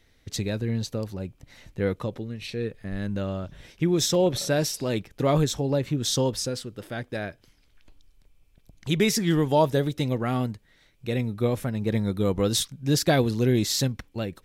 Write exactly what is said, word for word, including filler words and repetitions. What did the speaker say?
together and stuff. Like they're a couple and shit. And uh, he was so obsessed, like throughout his whole life, he was so obsessed with the fact that he basically revolved everything around getting a girlfriend and getting a girl, bro. This this guy was literally simp like